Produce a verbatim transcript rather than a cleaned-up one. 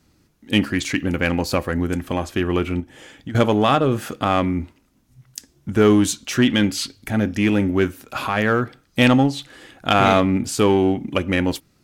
increased treatment of animal suffering within philosophy of religion, you have a lot of um, those treatments kind of dealing with higher animals. Um, yeah. So like mammals,